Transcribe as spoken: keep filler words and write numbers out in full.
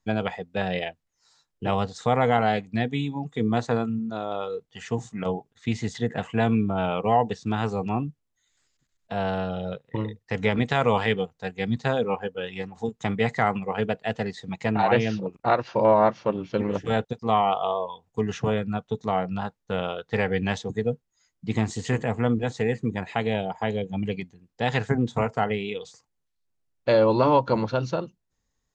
اللي انا بحبها يعني. لو هتتفرج على اجنبي ممكن مثلا آه، تشوف لو في سلسله افلام آه، رعب اسمها ظنان. آه، مم. ترجمتها راهبة، ترجمتها راهبة. هي المفروض كان بيحكي عن راهبة اتقتلت في مكان عارف معين، عارف اه عارف الفيلم وكل ده. شوية بتطلع آه كل شوية إنها بتطلع إنها ت- ترعب الناس وكده. دي كانت سلسلة أفلام بنفس الاسم، كان حاجة حاجة جميلة جدا. أنت آخر فيلم اتفرجت عليه إيه أصلا؟ آه والله هو كان مسلسل.